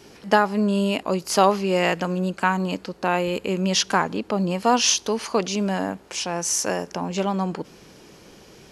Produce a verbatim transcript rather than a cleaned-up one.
Dawni ojcowie dominikanie tutaj mieszkali, ponieważ tu wchodzimy przez tą zieloną budowę.